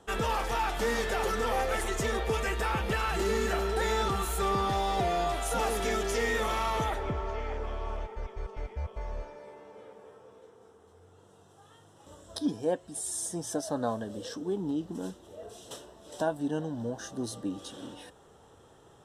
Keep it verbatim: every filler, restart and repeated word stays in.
Nova vida, o Noah vai sentir o poder da minha ira. Eu não sou, só as que eu tiro. Que rap sensacional, né, bicho? O Enigma tá virando um monstro dos beats, bicho.